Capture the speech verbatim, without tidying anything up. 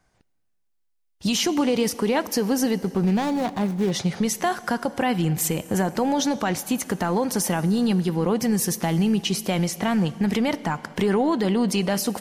Еще более резкую реакцию вызовет упоминание о здешних местах как о провинции. Зато можно польстить каталонца сравнением его родины с остальными частями страны. Например, так. Природа, люди и досуг